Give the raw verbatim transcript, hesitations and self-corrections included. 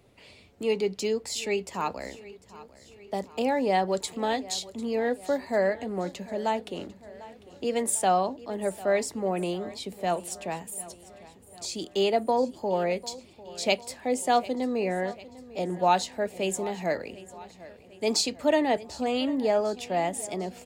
near the Duke Street Tower. That area was much nearer for her and more to her liking. Even so, on her first morning, she felt stressed. She ate a bowl of porridge, checked herself in the mirror, and washed her face in a hurry. Then she put on a plain yellow dress and a